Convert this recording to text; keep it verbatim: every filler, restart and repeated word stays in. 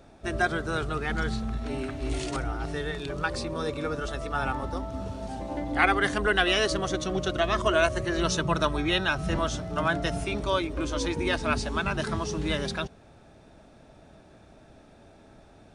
Intentar sobre todo snowkearnos y, y bueno, hacer el máximo de kilómetros encima de la moto. Ahora, por ejemplo, en Navidades hemos hecho mucho trabajo, la verdad es que Dios se porta muy bien, hacemos normalmente cinco, incluso seis días a la semana, dejamos un día de descanso.